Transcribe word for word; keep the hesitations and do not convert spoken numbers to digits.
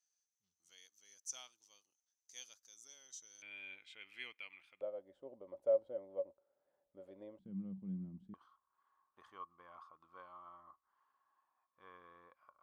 ו- ויצר כבר קרע כזה ש- שהביא אותם לחדר הגישור במצב שהם כבר מבינים שהם לא יכולים להמשיך לחיות ביחד. וה...